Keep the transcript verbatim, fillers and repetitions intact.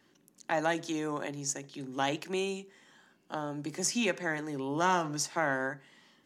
I like you. And he's like, you like me? Um, because he apparently loves her.